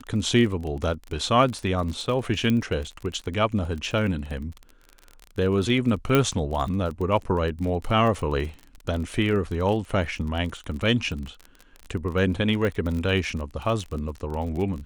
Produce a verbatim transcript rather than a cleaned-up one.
conceivable that, besides the unselfish interest which the governor had shown in him, there was even a personal one that would operate more powerfully than fear of the old-fashioned Manx conventions to prevent any recommendation of the husband of the wrong woman.